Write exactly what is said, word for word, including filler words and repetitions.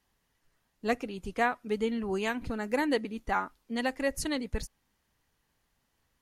La critica vede in lui anche una grande abilità nella creazione di personaggi.